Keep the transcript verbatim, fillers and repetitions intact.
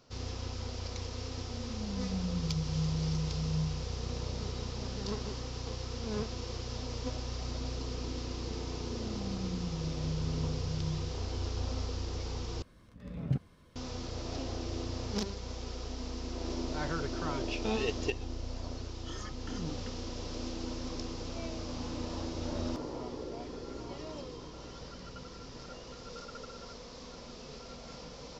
I heard a crunch. I did too.